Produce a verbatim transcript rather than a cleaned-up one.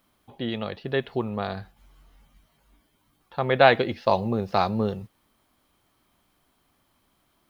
ดีหน่อยที่ได้ทุนมาถ้าไม่ได้ก็อีกสองหมื่นสามหมื่น